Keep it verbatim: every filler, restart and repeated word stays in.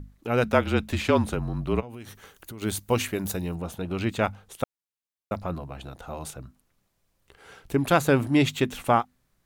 ale także tysiące mundurowych, którzy z poświęceniem własnego życia starali się zapanować nad chaosem. Tymczasem w mieście trwa